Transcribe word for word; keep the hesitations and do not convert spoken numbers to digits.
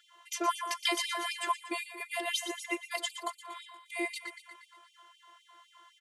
Bizim artık geçecek çok büyük bir belirsizlik ve çok büyük